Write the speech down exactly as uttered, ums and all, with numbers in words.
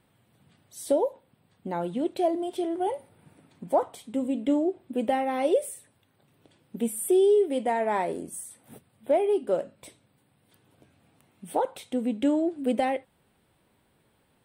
So, now you tell me, children, what do we do with our eyes? We see with our eyes. Very good. What do we do with our